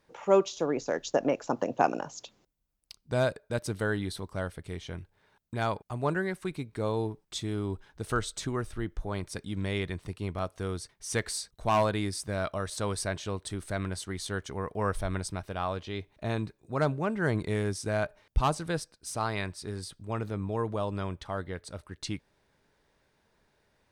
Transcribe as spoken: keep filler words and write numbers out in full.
approach to research that makes something feminist. That that's a very useful clarification. Now, I'm wondering if we could go to the first two or three points that you made in thinking about those six qualities that are so essential to feminist research or, or a feminist methodology. And what I'm wondering is that positivist science is one of the more well-known targets of critique.